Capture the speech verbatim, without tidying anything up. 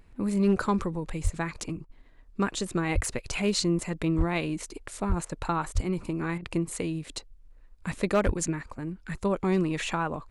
It was an incomparable piece of acting. Much as my expectations had been raised, it far surpassed anything I had conceived. I forgot it was Macklin. I thought only of Shylock.